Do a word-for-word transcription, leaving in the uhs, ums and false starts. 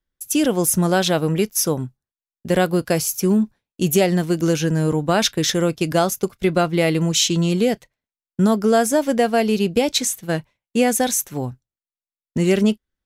Стировал с моложавым лицом. Дорогой костюм, идеально выглаженная рубашка и широкий галстук прибавляли мужчине лет, но глаза выдавали ребячество и озорство. Наверняка